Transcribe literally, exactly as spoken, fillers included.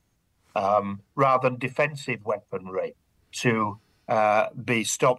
um, rather than defensive weaponry to uh, be stopped